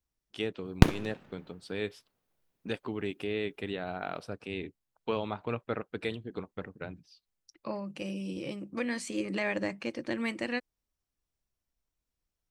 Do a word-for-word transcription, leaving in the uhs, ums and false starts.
quieto, muy enérgico, entonces descubrí que quería, o sea, que puedo más con los perros pequeños que con los perros grandes. Ok, en- bueno, sí, la verdad es que totalmente